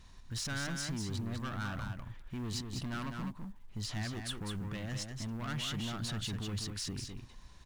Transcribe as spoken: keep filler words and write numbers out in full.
Besides, he was never idle. He was economical, his habits were the best, and why should not such a boy succeed?